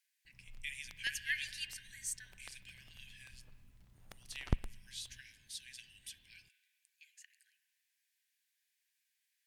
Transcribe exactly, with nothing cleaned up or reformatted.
And he's a part That's of where he keeps all his stuff. He's a pilot of his multi-verse travel, so he's a homesick pilot. Yeah, exactly.